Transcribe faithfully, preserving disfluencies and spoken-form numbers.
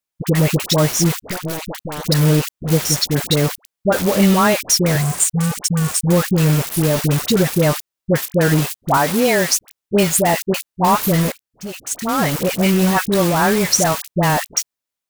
Of course, you generally this is true too. But in my experience, working in the field, the intuitive field, for thirty-five years, is that it often takes time, it, and you have to allow yourself that